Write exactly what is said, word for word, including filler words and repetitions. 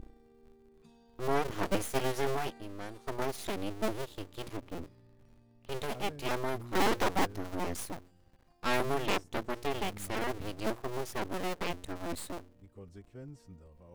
মই ভাবিছিলোঁ যে মই ইমান সময় শ্ৰেণীত বহি শিকি থাকিম, কিন্তু এতিয়া মই ঘৰত বাধ্য হৈ আছোঁ আৰু মোৰ লেপটপতে লেকচাৰৰ ভিডিঅ'সমূহ চাবলৈ বাধ্য হৈছোঁ।